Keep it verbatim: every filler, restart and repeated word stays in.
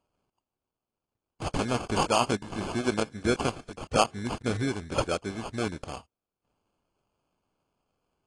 Annars den Sache diese sogenannten Wirtschaftsexperten nicht mehr hören, das ist möglich.